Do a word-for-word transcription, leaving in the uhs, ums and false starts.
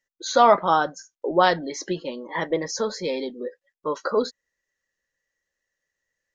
Sauropods, widely speaking, have been associated with both coastal